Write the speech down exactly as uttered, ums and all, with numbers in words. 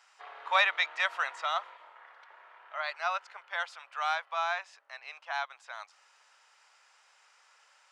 Quite a big difference, huh? All right, now let's compare some drive-bys and in-cabin sounds.